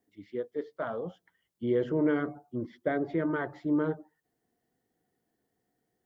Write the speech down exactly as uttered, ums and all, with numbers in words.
diecisiete estados y es una instancia máxima